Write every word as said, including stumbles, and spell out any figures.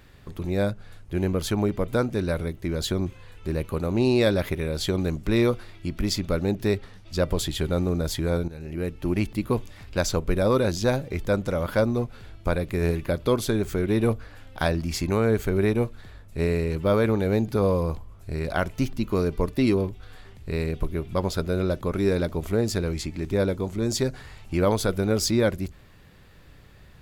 Oportunidad de una inversión muy importante, la reactivación de la economía, la generación de empleo y principalmente ya posicionando una ciudad en el nivel turístico. Las operadoras ya están trabajando para que desde el catorce de febrero al diecinueve de febrero eh, va a haber un evento eh, artístico deportivo, eh, porque vamos a tener la corrida de la Confluencia, la bicicleteada de la Confluencia, y vamos a tener sí artistas